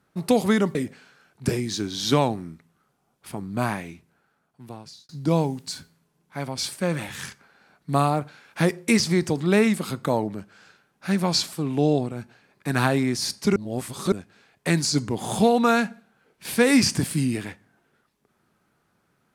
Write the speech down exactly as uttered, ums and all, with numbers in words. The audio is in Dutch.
En toch weer een... Deze zoon van mij was dood. Hij was ver weg. Maar hij is weer tot leven gekomen. Hij was verloren. En hij is terug. En ze begonnen feest te vieren.